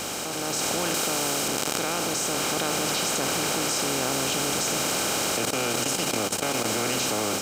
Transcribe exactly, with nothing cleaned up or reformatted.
Насколько градусов в разных частях Якутии она же выросла? Это действительно странно говорить, что